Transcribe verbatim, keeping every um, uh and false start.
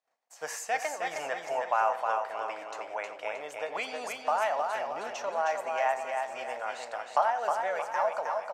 The second reason that poor bile flow can lead to weight gain is that we use bile to neutralize the acids leaving our stomach. Bile is very alkaline.